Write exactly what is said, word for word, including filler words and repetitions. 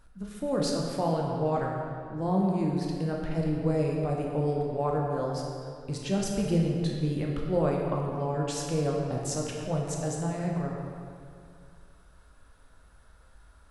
The force of fallen water, long used in a petty way by the old water mills, is just beginning to be employed on a large scale at such points as Niagara.